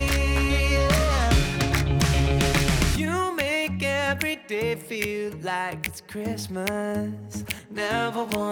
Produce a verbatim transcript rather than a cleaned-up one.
yeah. You make every day feel like it's Christmas. Never want